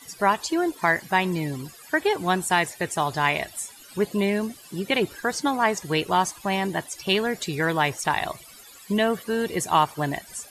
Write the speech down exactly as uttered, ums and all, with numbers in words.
It's brought to you in part by Noom. Forget one-size-fits-all diets. With Noom, you get a personalized weight loss plan that's tailored to your lifestyle. No food is off limits.